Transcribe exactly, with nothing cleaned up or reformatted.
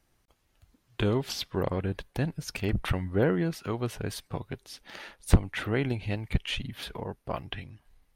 Dove sprouted, then escaped from various oversized pockets, some trailing handkerchiefs or bunting.